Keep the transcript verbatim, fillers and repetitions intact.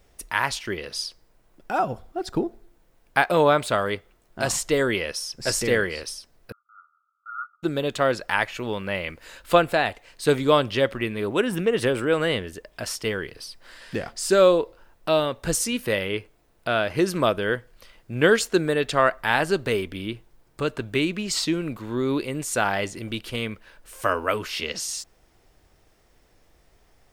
It's Astrius. Oh, that's cool. I, oh, I'm sorry. Oh. Asterius. Asterius. Asterius. The Minotaur's actual name. Fun fact. So if you go on Jeopardy and they go, what is the Minotaur's real name? It's Asterius. Yeah. So uh, Pasiphae, uh, his mother, nursed the Minotaur as a baby, but the baby soon grew in size and became ferocious.